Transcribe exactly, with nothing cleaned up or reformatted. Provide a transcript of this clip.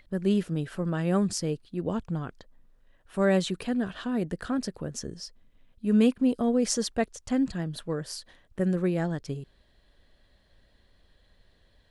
Believe me, for my own sake, you ought not. For as you cannot hide the consequences, you make me always suspect ten times worse than the reality.